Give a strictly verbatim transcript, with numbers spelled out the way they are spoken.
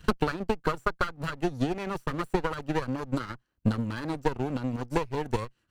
ಕ್ಲೈಂಟಿಗೆ ಕಳ್ಸಕ್ಕಾಗದ ಹಾಗೆ ಏನೇನೋ ಸಮಸ್ಯೆಗಳಾಗಿವೆ ಅನ್ನೋದನ್ನ ನಮ್ಮ ಮ್ಯಾನೇಜರು ನಾನು ಮೊದಲೇ ಹೇಳಿದೆ